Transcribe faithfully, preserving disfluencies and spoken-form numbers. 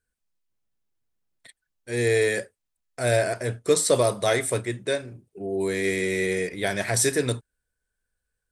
آه، آه، القصة بقت ضعيفة جدا، ويعني حسيت ان